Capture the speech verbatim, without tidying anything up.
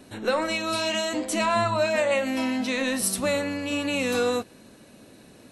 Lonely wooden tower, and just when you knew